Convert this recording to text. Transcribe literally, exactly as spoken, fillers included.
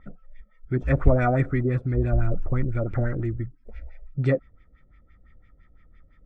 which F Y I three D S made at a point that apparently we get